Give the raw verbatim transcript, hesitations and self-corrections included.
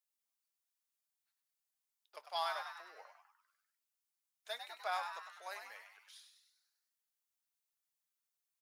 The Final Four. Think about the playmakers.